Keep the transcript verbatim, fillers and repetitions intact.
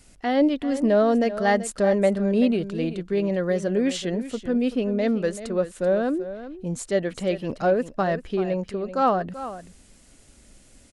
And it was known that Gladstone meant immediately to bring in a resolution for permitting members to affirm, instead of taking oath by appealing to a god.